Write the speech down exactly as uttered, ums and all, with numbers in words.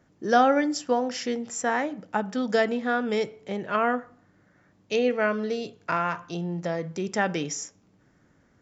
Lawrence Wong Shyun Tsai, Abdul Ghani Hamid and R A Ramli are in the database